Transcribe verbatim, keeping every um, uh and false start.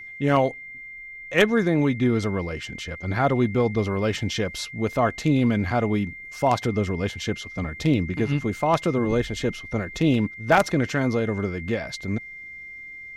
You know, everything we do is a relationship. And how do we build those relationships with our team, and how do we foster those relationships within our team? Because mm-hmm. if we foster the relationships within our team, that's going to translate over to the guest. And